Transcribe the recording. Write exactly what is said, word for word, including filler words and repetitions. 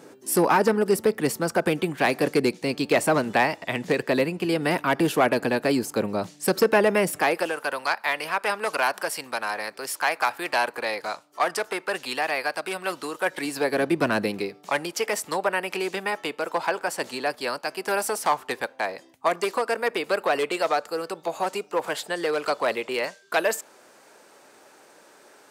सो so, आज हम लोग इस पे क्रिसमस का पेंटिंग ट्राई करके देखते हैं कि कैसा बनता है। एंड फिर कलरिंग के लिए मैं आर्टिस्ट वाटर कलर का यूज करूंगा। सबसे पहले मैं स्काई कलर करूंगा। एंड यहाँ पे हम लोग रात का सीन बना रहे हैं तो स्काई काफी डार्क रहेगा और जब पेपर गीला रहेगा तभी हम लोग दूर का ट्रीज वगैरह भी बना देंगे। और नीचे का स्नो बनाने के लिए भी मैं पेपर को हल्का सा गीला किया हूँ ताकि थोड़ा सा सॉफ्ट इफेक्ट आए। और देखो, अगर मैं पेपर क्वालिटी का बात करूँ तो बहुत ही प्रोफेशनल लेवल का क्वालिटी है। कलर्स